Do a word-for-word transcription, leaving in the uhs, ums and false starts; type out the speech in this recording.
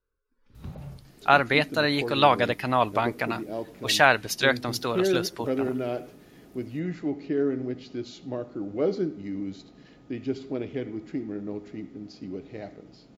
Arbetare gick och lagade kanalbankarna och kärbeströk de stora slussportarna. With usual care in which this marker wasn't used, they just went ahead with treatment or no treatment and see what happens.